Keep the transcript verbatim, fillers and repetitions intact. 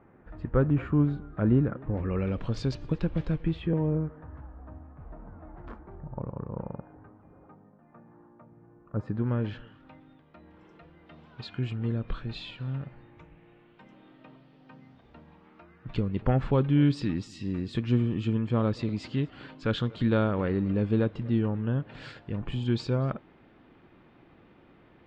C'est pas des choses à l'île. Oh là là, la princesse, pourquoi t'as pas tapé sur... Euh... Oh là là. Ah, c'est dommage. Est-ce que je mets la pression? Ok, on n'est pas en fois deux. C'est ce que je, je viens de faire là, c'est risqué. Sachant qu'il a, ouais, il avait la T D E en main. Et en plus de ça...